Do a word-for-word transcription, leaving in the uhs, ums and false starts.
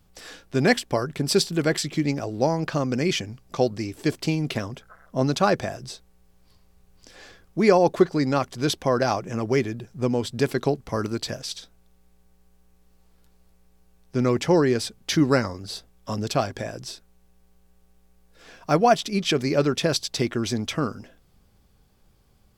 The next part consisted of executing a long combination, called the fifteen count, on the tie pads. We all quickly knocked this part out and awaited the most difficult part of the test. The notorious two rounds on the tie pads. I watched each of the other test takers in turn.